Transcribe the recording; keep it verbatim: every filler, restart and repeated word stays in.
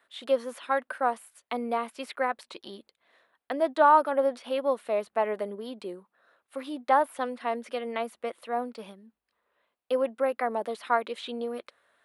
She gives us hard crusts and nasty scraps to eat, and the dog under the table fares better than we do, for he does sometimes get a nice bit thrown to him. It would break our mother's heart if she knew it,